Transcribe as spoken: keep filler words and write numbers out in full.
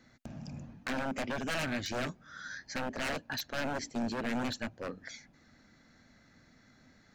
A l'interior de la regió central es poden distingir banyes de pols.